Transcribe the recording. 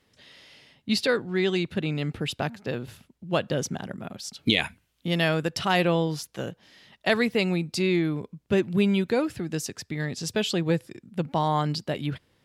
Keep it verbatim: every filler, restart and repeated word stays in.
you start really putting in perspective what does matter most. Yeah. You know, the titles, the everything we do. But when you go through this experience, especially with the bond that you